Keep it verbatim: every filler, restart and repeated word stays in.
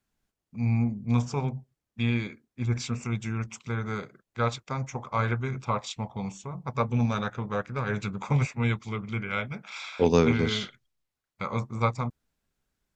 Imm, nasıl bir iletişim süreci yürüttükleri de gerçekten çok ayrı bir tartışma konusu. Hatta bununla alakalı belki de ayrıca bir konuşma yapılabilir yani. Eee, Olabilir. ya, zaten